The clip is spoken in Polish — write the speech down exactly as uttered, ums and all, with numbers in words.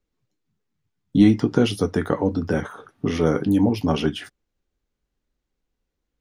Jej to też zatyka oddech, że nie można żyć w